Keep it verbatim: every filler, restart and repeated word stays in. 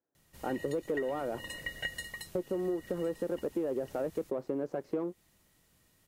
antes de que lo hagas. Hecho muchas veces repetidas, ya sabes que tú haciendo esa acción